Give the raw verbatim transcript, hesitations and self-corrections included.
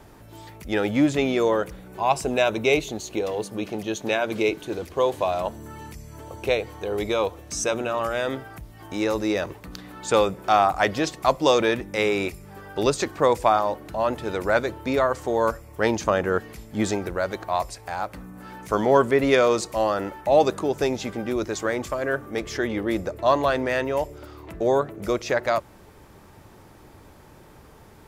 You know, using your awesome navigation skills, we can just navigate to the profile. Okay, there we go, seven R M E L D M. So uh, I just uploaded a ballistic profile onto the Revic B R four rangefinder using the Revic Ops app. For more videos on all the cool things you can do with this rangefinder, make sure you read the online manual or go check out